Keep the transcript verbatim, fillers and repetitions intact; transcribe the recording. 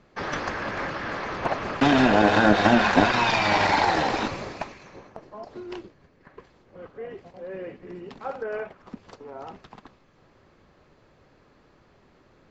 Hey, die Anne. Ja.